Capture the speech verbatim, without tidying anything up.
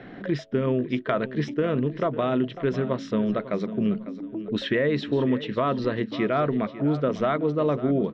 cristão e cada cristã no trabalho de preservação da casa comum. Os fiéis foram motivados a retirar uma cruz das águas da lagoa,